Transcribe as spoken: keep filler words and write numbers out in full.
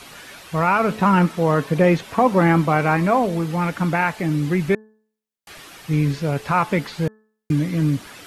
We're out of time for today's program, but I know we want to come back and revisit these uh, topics in, in